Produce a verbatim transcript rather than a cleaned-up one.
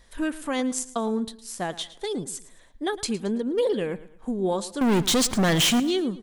Her friends owned such things, not even the miller, who was the richest man she knew.